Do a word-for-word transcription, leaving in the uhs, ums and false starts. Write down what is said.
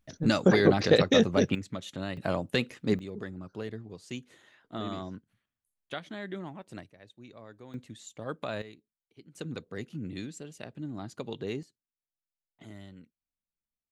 No, we're not going to talk about the Vikings much tonight, I don't think. Maybe you'll bring them up later. We'll see. Um, Josh and I are doing a lot tonight, guys. We are going to start by hitting some of the breaking news that has happened in the last couple of days and